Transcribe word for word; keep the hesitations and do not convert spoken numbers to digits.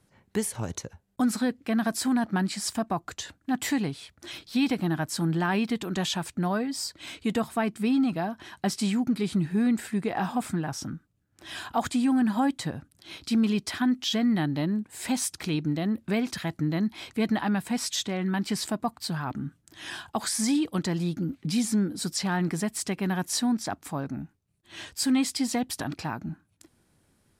Bis heute. Unsere Generation hat manches verbockt. Natürlich. Jede Generation leidet und erschafft Neues, jedoch weit weniger, als die jugendlichen Höhenflüge erhoffen lassen. Auch die Jungen heute, die militant gendernden, festklebenden, weltrettenden, werden einmal feststellen, manches verbockt zu haben. Auch sie unterliegen diesem sozialen Gesetz der Generationsabfolgen. Zunächst die Selbstanklagen.